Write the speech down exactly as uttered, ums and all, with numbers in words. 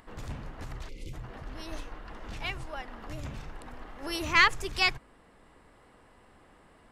We, everyone, we, we have to get